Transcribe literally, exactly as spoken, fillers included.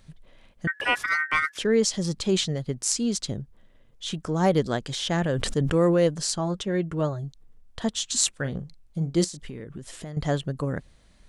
and by the curious hesitation that had seized him, she glided like a shadow to the doorway of the solitary dwelling, touched a spring, and disappeared with phantasmagoric